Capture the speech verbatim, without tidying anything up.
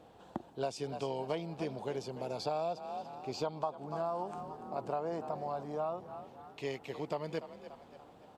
Las ciento veinte mujeres embarazadas que se han vacunado a través de esta modalidad que, que justamente